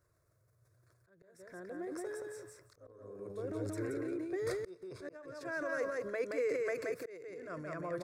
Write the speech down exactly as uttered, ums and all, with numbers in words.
Kind of makes sense. A little tiny bit. I was trying to like make it, make it, you know me. I'm always